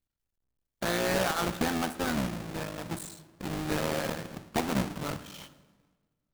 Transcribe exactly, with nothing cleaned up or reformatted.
آه علشان مثلا آه، بص ال- القدر ما اتغيرش،